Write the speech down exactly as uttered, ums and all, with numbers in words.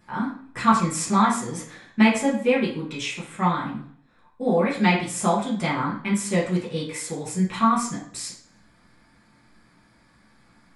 cut in slices, makes a very good dish for frying. Or it may be salted down and served with egg sauce and parsnips.